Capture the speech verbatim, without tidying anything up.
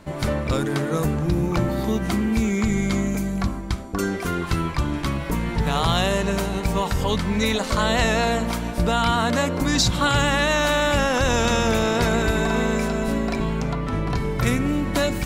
قرب وخدني، تعالى في حضني الحياة، بعدك مش حياة. انت في